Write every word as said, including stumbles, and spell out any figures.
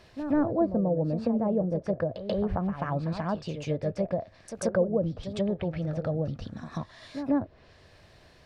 那为什么我们现在用的这个 A 方法，我们想要解决的这个这个问题，就是毒品的这个问题嘛，哈。那